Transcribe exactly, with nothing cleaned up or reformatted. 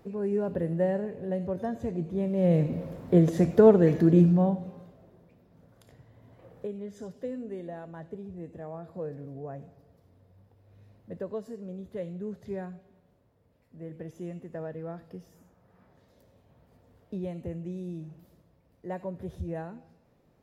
He podido aprender la importancia que tiene el sector del turismo en el sostén de la matriz de trabajo del Uruguay. Me tocó ser ministra de Industria del presidente Tabaré Vázquez y entendí la complejidad